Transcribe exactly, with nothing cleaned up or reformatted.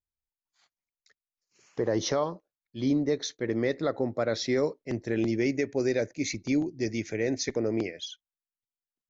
Per això, l'índex permet la comparació entre el nivell de poder adquisitiu de diferents economies.